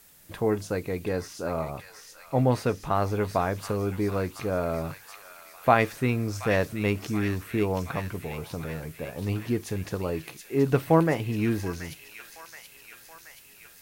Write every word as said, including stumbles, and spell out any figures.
towards like I guess uh, almost a positive vibe. So it would be like uh, five things that make you feel uncomfortable or something like that. And he gets into like it, the format he uses is